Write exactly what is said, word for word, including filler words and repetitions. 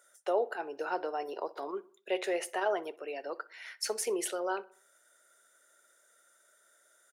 stovkami dohadovaní o tom, prečo je stále neporiadok, som si myslela,